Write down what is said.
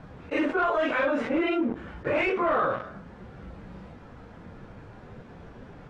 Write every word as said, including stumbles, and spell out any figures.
It felt like I was hitting paper.